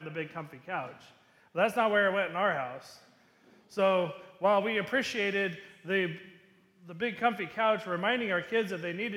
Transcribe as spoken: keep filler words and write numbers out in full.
the big comfy couch. But that's not where it went in our house. So while we appreciated the, the big comfy couch, reminding our kids that they needed